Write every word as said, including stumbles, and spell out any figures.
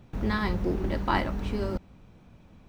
หน้าอย่างปู่ไม่ได้ไปหรอกเชื่อ